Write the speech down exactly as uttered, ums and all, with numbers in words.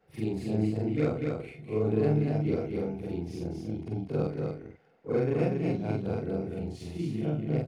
finns en liten björk, och under den lilla björken finns en liten dörr. Och över den lilla dörren finns fyra